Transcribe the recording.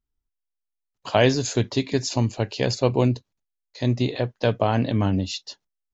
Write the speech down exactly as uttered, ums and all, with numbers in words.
Preise für Tickets vom Verkehrsverbund kennt die App der Bahn immer nicht.